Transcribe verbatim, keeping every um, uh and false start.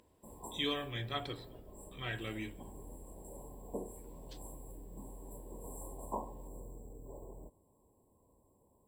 You are my daughter, and I love you.